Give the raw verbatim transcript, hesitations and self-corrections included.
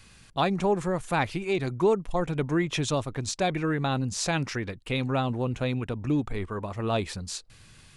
I'm told for a fact he ate a good part of the breeches off a constabulary man in Santry that came round one time with a blue paper about a licence.